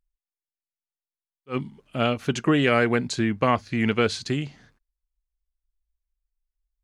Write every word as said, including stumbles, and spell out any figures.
Um, uh, for degree, I went to Bath University.